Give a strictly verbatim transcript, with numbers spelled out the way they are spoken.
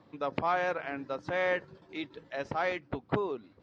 the fire and set it aside to cool.